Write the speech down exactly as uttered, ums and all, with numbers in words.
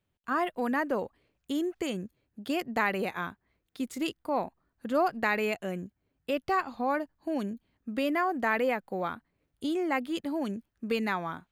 ᱟᱨ ᱚᱱᱟ ᱫᱚ ᱤᱧ ᱛᱮᱧ ᱜᱮᱫ ᱫᱟᱲᱮᱭᱟᱜᱼᱟ, ᱠᱤᱪᱨᱤᱡ ᱠᱚ ᱨᱚᱜ ᱫᱟᱲᱮᱭᱟᱜᱼᱟᱹᱧ, ᱮᱴᱟᱜ ᱦᱚᱲ ᱦᱩᱸᱧ ᱵᱮᱱᱟᱣ ᱫᱟᱲᱮᱭᱟᱠᱚᱣᱟ, ᱤᱧ ᱞᱟᱹᱜᱤᱫ ᱦᱩᱸᱧ ᱵᱮᱱᱟᱣᱟ ᱾